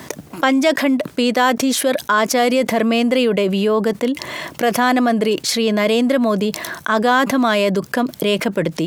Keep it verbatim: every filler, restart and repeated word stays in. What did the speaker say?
പഞ്ചഖണ്ഡ് പീതാധീശ്വർ ആചാര്യ ധർമ്മേന്ദ്രയുടെ വിയോഗത്തിൽ പ്രധാനമന്ത്രി ശ്രീ നരേന്ദ്രമോദി അഗാധമായ ദുഃഖം രേഖപ്പെടുത്തി.